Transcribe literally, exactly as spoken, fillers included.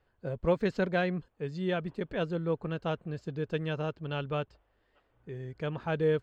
ፕሮፌሰር ጋይም እዚ ኣብ ኢትዮጵያ ዘሎ ኩነታት ንስደተኛታት ምናልባት ከም ሓደ